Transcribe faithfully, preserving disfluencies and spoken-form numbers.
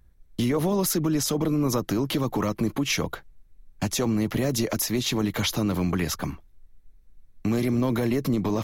Ее волосы были собраны на затылке в аккуратный пучок, а темные пряди отсвечивали каштановым блеском. Мэри много лет не была